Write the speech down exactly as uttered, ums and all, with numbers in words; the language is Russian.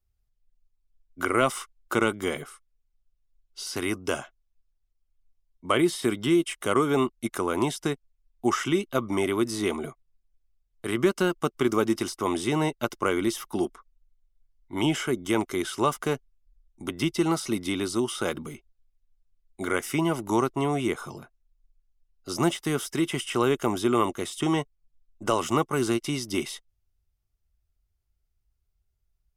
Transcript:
Граф Карагаев. Среда. Борис Сергеевич, Коровин и колонисты ушли обмеривать землю. Ребята под предводительством Зины отправились в клуб. Миша, Генка и Славка бдительно следили за усадьбой. Графиня в город не уехала. Значит, ее встреча с человеком в зеленом костюме должна произойти здесь.